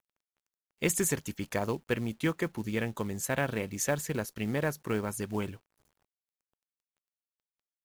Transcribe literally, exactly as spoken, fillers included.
Este certificado permitió que pudieran comenzar a realizarse las primeras pruebas de vuelo.